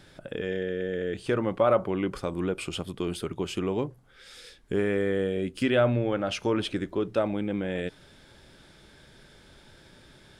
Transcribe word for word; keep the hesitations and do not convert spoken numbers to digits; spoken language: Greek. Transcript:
Ε, χαίρομαι πάρα πολύ που θα δουλέψω σε αυτό το ιστορικό σύλλογο. Ε, η κύρια μου ενασχόληση και ειδικότητά μου είναι με